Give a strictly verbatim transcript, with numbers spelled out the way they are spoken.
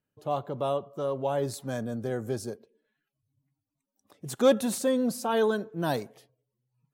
talk about the wise men and their visit. It's good to sing Silent Night.